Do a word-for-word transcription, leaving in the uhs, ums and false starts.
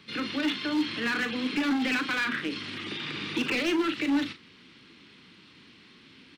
Propuesto la revolución del apalaje y queremos que nuestro